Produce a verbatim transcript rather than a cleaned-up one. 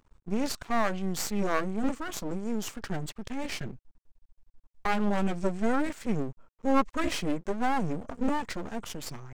These cars you see are universally used for transportation. I'm one of the very few who appreciate the value of natural exercise.